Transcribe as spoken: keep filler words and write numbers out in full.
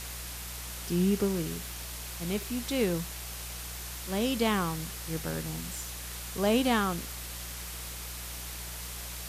Do you believe? And if you do, lay down your burdens. Lay down